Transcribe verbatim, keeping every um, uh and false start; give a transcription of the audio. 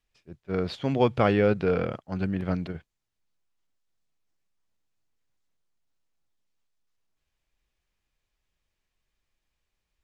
cette euh, sombre période euh, en deux mille vingt-deux.